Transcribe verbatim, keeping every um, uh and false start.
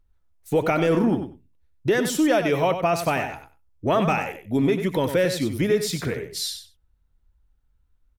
For Cameroon, dem suya dey hot pass fire. One bite go make you confess your village secrets.